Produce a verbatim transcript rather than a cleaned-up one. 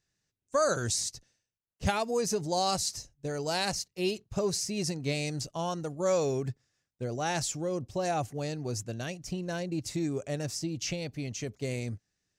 First, Cowboys have lost their last eight postseason games on the road. Their last road playoff win was the nineteen ninety-two N F C Championship game